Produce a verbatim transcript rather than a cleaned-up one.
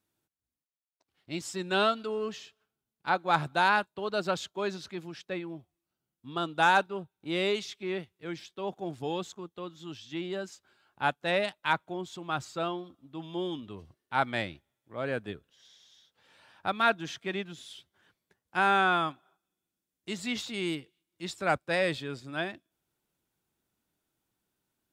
ensinando-os a guardar todas as coisas que vos tenho mandado, e eis que eu estou convosco todos os dias até a consumação do mundo. Amém. Glória a Deus. Amados, queridos, ah, existem estratégias, né,